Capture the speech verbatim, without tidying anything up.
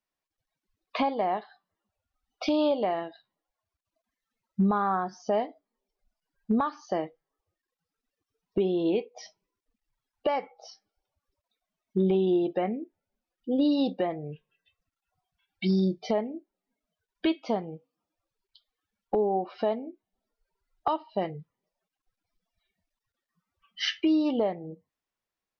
teller, teler, Maße, Masse, Beet, Bett, Leben, lieben, bieten, bitten, Ofen, offen, spielen,